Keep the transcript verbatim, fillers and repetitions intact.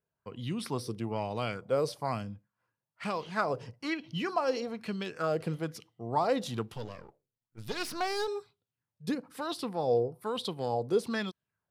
Useless to do all that. That's fine. Hell, hell, even, you might even commit, uh, convince Raiji to pull out. This man? Dude, first of all, first of all, this man is